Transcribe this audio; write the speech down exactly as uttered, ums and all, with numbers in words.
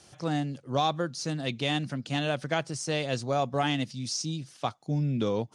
Robertson again from Canada. I forgot to say as well, Brian, if you see Facundo